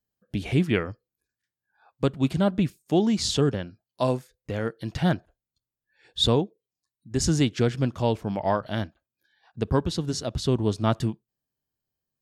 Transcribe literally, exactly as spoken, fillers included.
behavior, but we cannot be fully certain of their intent. So this is a judgment call from our end. The purpose of this episode was not to